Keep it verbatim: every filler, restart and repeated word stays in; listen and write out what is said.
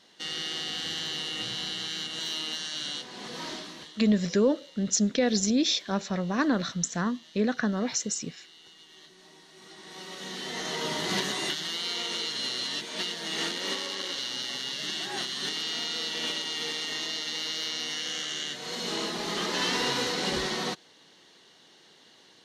Deg unebdu, nettenkar zik ɣef ṛebɛa neɣ lxemsa, ilaq ad nṛuḥ s asif.